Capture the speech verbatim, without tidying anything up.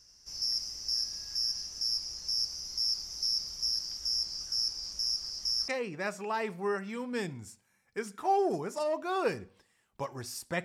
Okay, that's life. We're humans. It's cool. It's all good. But respect